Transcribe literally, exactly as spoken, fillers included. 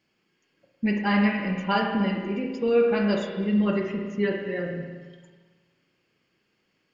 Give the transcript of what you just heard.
Mit einem enthaltenen Editor kann das Spiel modifiziert werden.